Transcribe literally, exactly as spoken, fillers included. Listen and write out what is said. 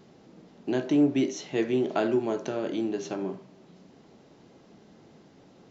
Nothing Beats having Alu Matar in The Summer